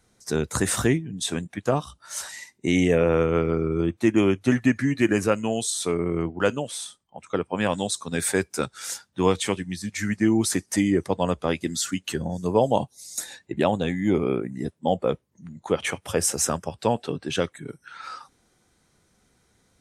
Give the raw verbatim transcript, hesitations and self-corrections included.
très frais une semaine plus tard. Et euh, dès le dès le début, dès les annonces euh, ou l'annonce, en tout cas la première annonce qu'on a faite de réouverture du musée du jeu vidéo, c'était pendant la Paris Games Week en novembre. Eh bien, on a eu euh, immédiatement bah, une couverture presse assez importante, déjà que